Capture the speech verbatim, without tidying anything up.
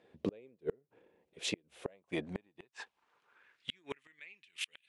blamed her, if she had frankly admitted it, you would have remained her friend.